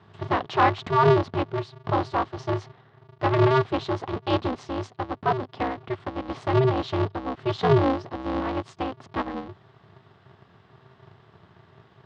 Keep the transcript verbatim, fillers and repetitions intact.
without charge to all newspapers, post offices, government officials, and agencies of a public character for the dissemination of official news of the United States government.